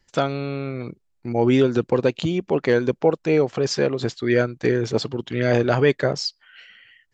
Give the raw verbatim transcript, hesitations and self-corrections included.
tan movido el deporte aquí porque el deporte ofrece a los estudiantes las oportunidades de las becas,